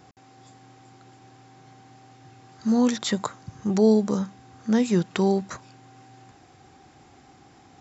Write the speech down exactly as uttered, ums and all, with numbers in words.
мультик буба на ютуб